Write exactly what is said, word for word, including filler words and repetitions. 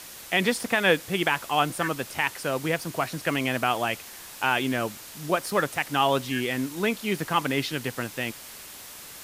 And just to kind of piggyback on some of the tech, so we have some questions coming in about like, uh, you know, what sort of technology, and Link used a combination of different things.